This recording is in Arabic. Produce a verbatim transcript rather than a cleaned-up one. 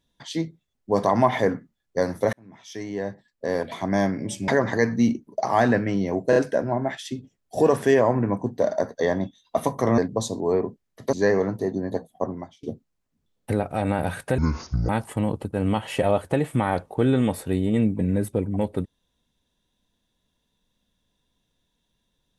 محشي وطعمها حلو. يعني الفراخ المحشية، آه، الحمام، مش حاجة من الحاجات دي عالمية. وكلت أنواع محشي خرافية عمري ما كنت أت... يعني أفكر أنا البصل وغيره. أنت إزاي؟ ولا أنت إيه دنيتك في حوار المحشي ده؟ لا، انا اختلف معاك في نقطة المحشي، او اختلف مع كل المصريين بالنسبة للنقطة